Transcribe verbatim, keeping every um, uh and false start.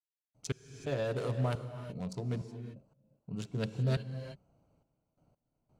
Ahead of my one, so I'm just gonna connect